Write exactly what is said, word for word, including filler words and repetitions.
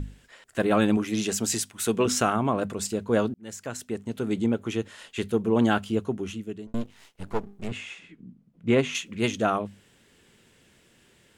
který ale nemůžu říct, že jsem si způsobil sám, ale prostě jako já dneska zpětně to vidím, jako že, že to bylo nějaký jako boží vedení, jako běž, běž, běž dál.